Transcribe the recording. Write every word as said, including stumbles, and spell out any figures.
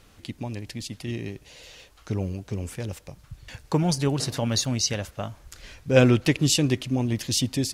Équipement d'électricité que l'on que l'on fait à l'A F P A. Comment se déroule cette formation ici à l'A F P A? Ben, le technicien d'équipement d'électricité,